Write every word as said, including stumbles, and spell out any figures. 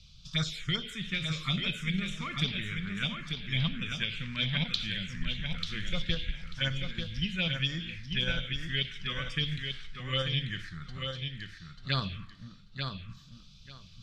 Das hört sich ja so an, als wenn das heute wäre. Ja? Wir haben das ja schon mal gehabt, die ganze Geschichte. Also ich sag ja, ähm, dieser Weg, der führt dorthin, wird dorthin hingeführt. Ja, ja.